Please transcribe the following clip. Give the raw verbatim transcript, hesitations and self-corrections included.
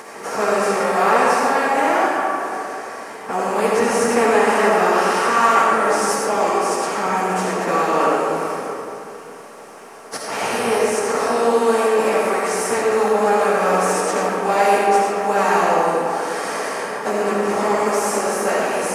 Close your eyes right now. And we're just going to have a heart response time to God. He is calling every single one of us to wait well in the promises that He's